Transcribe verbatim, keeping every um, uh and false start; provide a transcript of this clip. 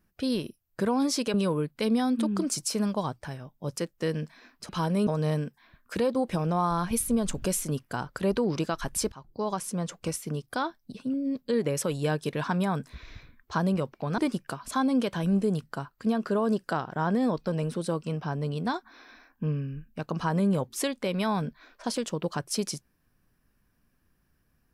어차피 그런 시기이 올 때면 조금 음. 지치는 것 같아요. 어쨌든 저 반응은 그래도 변화했으면 좋겠으니까, 그래도 우리가 같이 바꾸어갔으면 좋겠으니까 힘을 내서 이야기를 하면 반응이 없거나 힘드니까, 사는 게 다 힘드니까, 그냥 그러니까 라는 어떤 냉소적인 반응이나 음, 약간 반응이 없을 때면 사실 저도 같이 지